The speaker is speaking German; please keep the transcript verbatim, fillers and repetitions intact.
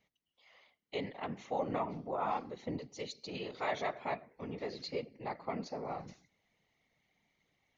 In Amphoe-Nong-Bua befindet sich die Rajabhat-Universität Nakhon Sawan.